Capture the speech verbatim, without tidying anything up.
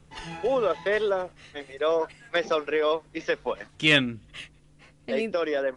Pudo hacerla, me miró, me sonrió y se fue. ¿Quién? La historia de